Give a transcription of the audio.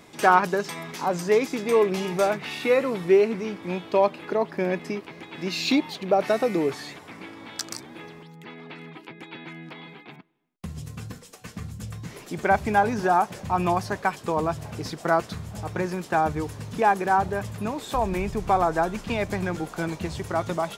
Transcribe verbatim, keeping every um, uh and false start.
mostardas, azeite de oliva, cheiro verde e um toque crocante de chips de batata doce. E para finalizar a nossa cartola, esse prato apresentável que agrada não somente o paladar de quem é pernambucano, que esse prato é bastante